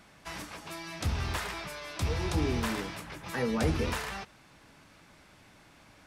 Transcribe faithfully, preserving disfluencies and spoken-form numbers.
Ooh, I like it.